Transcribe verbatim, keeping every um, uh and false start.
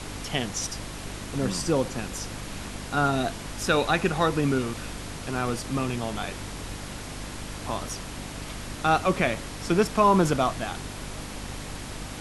tensed, and they're mm. still tense. Uh, so I could hardly move, and I was moaning all night. Pause. Uh, okay, so this poem is about that.